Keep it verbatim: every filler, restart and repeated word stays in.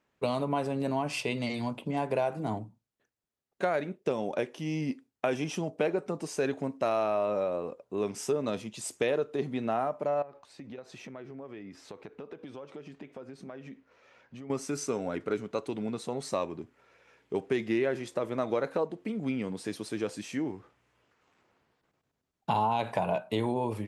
procurando, mas eu ainda não achei nenhuma que me agrade, não. Cara, então, é que a gente não pega tanta série quando tá lançando, a gente espera terminar pra conseguir assistir mais de uma vez. Só que é tanto episódio que a gente tem que fazer isso mais de, de uma sessão. Aí pra juntar todo mundo é só no sábado. Eu peguei, a gente tá vendo agora aquela do Pinguim, eu não sei se você já assistiu. Ah, cara, eu ouvi